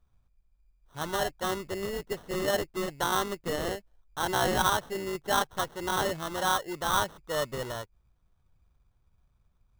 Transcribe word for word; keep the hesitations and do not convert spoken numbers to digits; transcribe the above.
हमर कंपनीक शेयर के दाम के अनायास नीचा खसनाय हमरा उदास कय देलक